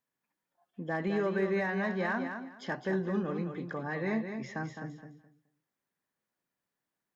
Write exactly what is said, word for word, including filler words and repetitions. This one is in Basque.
Dario bere anaia txapeldun olinpikoa ere izan zen.